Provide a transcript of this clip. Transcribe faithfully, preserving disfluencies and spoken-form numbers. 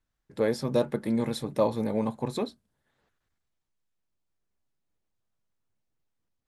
todo eso, dar pequeños resultados en algunos cursos.